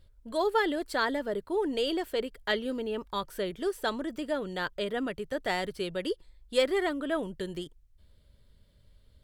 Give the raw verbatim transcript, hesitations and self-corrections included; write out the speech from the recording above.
గోవాలో చాలా వరకు నేల ఫెరిక్ అల్యూమినియం ఆక్సైడ్లు సమృద్ధిగా ఉన్న ఎర్రమట్టితో తయారు చేయబడి ఎర్ర రంగులో ఉంటుంది.